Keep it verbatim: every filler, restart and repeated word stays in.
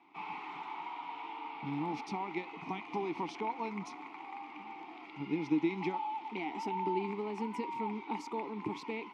And off target, thankfully for Scotland. But there's the danger. Yeah, it's unbelievable, isn't it, from a Scotland perspective.